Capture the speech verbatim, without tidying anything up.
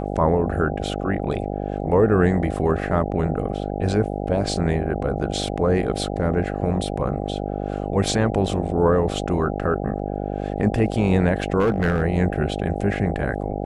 followed her discreetly, loitering before shop windows, as if fascinated by the display of Scottish homespuns or samples of Royal Stewart tartan, and taking an extraordinary interest in fishing tackle,